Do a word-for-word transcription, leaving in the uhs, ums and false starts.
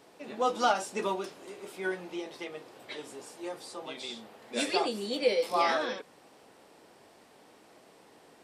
Yeah. Well, plus, di ba, with, if you're in the entertainment business, you have so much. You, need you really need it, yeah.